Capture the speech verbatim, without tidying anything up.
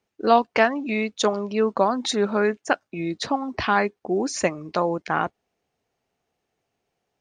落緊雨仲要趕住去鰂魚涌太古城道搭